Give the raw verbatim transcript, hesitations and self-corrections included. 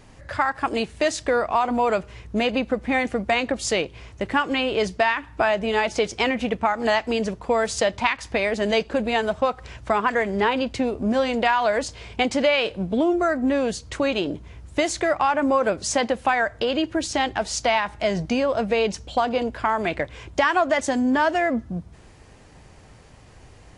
Car company Fisker Automotive may be preparing for bankruptcy. The company is backed by the United States Energy Department. That means, of course, uh, taxpayers, and they could be on the hook for one hundred ninety-two million dollars. And today, Bloomberg News tweeting, Fisker Automotive said to fire eighty percent of staff as deal evades plug-in car maker. Donald, that's another